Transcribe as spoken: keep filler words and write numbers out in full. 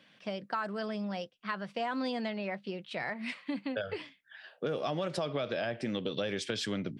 could, God willing, like have a family in the near future. Yeah. Well, I want to talk about the acting a little bit later, especially when the